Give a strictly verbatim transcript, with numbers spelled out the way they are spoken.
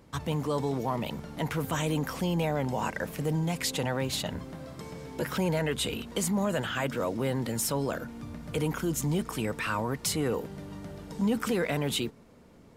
stopping global warming and providing clean air and water for the next generation. But clean energy is more than hydro, wind, and solar. It includes nuclear power, too. Nuclear energy